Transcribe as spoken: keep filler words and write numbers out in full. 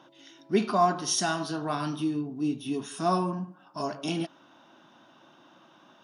Record the sounds around you with your phone or any